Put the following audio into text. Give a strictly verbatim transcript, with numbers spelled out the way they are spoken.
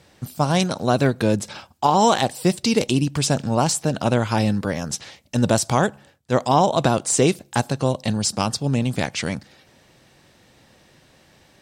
Fine leather goods, all at fifty to eighty percent less than other high-end brands. And the best part? They're all about safe, ethical, and responsible manufacturing.